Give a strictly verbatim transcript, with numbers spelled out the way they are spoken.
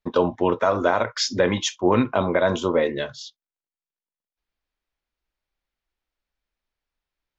presenta un portal d'arcs de mig punt amb grans dovelles.